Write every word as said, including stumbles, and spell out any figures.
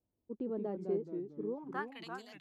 ஊட்டி வந்தாச்சு, ரூம் தான் கிடைக்கல.